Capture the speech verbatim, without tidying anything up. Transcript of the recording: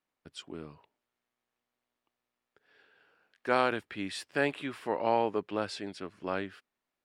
its will. God of peace, thank you for all the blessings of life